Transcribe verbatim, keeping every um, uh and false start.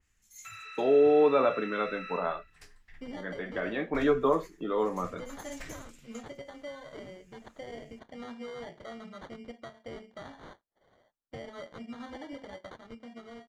toda la primera temporada. Fíjate, porque te encariñan con ellos dos y luego los matan. Fíjate, fíjate que tanto eh, viste, viste más Juego de Tronos, no sé en qué parte está, pero es más o menos lo que le pasó a mi personaje